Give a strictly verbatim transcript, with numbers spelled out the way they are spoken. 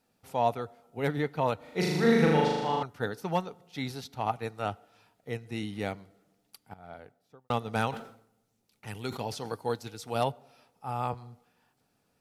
Father, whatever you call it. It's really the most common prayer. It's the one that Jesus taught in the in the um, uh, Sermon on the Mount, and Luke also records it as well. Um,